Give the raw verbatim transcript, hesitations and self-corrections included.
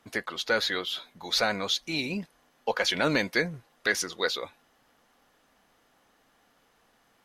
De crustáceos, gusanos y, ocasionalmente, peces hueso.